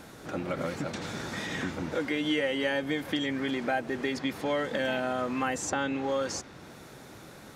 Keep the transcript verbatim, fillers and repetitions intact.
dando la cabeza. Okay, yeah, yeah, I've been feeling really bad the days before. Uh, my son was